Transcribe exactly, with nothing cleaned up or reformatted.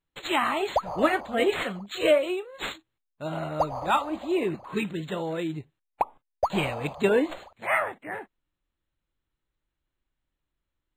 Guys, wanna play some games? Uh, not with you, Creepazoid. Characters? Character?